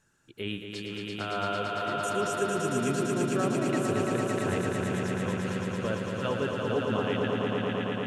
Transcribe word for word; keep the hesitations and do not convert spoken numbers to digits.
Eight. Uh, it's listed as a musical drama. I guess it is kind of a musical, but Velvet Goldmine.